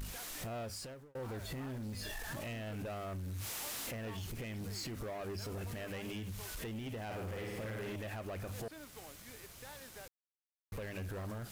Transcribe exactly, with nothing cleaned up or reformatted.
uh, several of their tunes, and um, and it just became super obvious that, like, man, they need they need to have a bass player. They need to have like a full player and a drummer.